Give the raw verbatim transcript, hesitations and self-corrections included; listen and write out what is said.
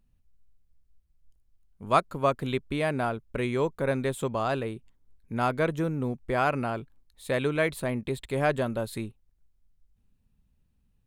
ਵੱਖ ਵੱਖ ਲਿਪੀਆਂ ਨਾਲ ਪ੍ਰਯੋਗ ਕਰਨ ਦੇ ਸੁਭਾਅ ਲਈ ਨਾਗਾਰਜੁਨ ਨੂੰ ਪਿਆਰ ਨਾਲ ਸੈਲੂਲਾਇਡ ਸਾਇੰਟਿਸਟ ਕਿਹਾ ਜਾਂਦਾ ਸੀ।